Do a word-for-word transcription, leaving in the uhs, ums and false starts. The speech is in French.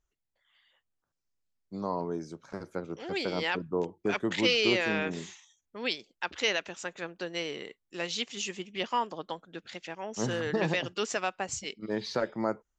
Non, oui, je préfère, je préfère un Oui, peu ap- d'eau. Quelques gouttes d'eau, après, c'est euh, mieux. oui, après, la personne qui va me donner la gifle, je vais lui rendre. Donc, de préférence, euh, le verre d'eau, ça va passer. Mais chaque matin.